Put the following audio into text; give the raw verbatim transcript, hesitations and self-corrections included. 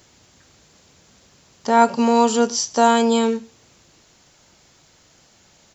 так может станем